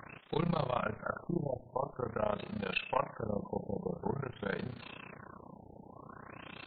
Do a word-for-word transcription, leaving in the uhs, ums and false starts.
Ulmer war als aktiver Sportsoldat in der Sportfördergruppe der Bundeswehr in